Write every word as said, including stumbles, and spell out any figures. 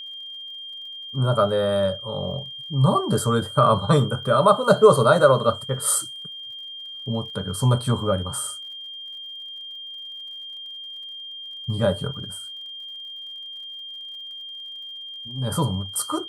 なんかね、うん、なんでそれで甘いんだって甘くなる要素ないだろうとかって思ったけど、そんな記憶があります。苦い記憶です。ね、そうそう、作っ